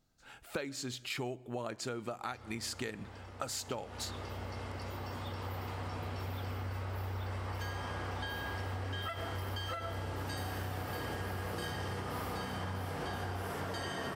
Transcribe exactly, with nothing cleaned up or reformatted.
Faces chalk white over acne skin are stopped.